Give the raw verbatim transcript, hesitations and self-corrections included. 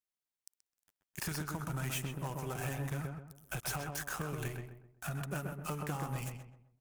It is a combination of lehenga, a tight curly, and an odhani.